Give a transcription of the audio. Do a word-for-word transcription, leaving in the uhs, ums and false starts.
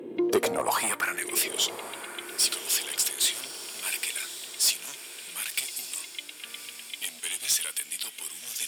Tecnología para negocios. Si conoce la extensión, márquela. Si no, marque uno. En breve será atendido por uno de